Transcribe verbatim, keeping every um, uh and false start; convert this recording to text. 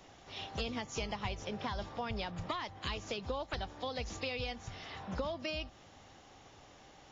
in Hacienda Heights in California. But I say go for the full experience. Go big.